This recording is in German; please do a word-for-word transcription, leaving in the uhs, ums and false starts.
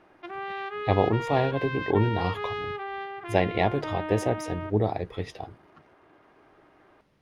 Er war unverheiratet und ohne Nachkommen, sein Erbe trat deshalb sein Bruder Albrecht an.